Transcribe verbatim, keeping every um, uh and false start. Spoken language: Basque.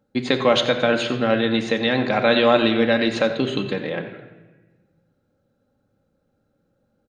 Mugitzeko askatasunaren izenean garraioa liberalizatu zutenean.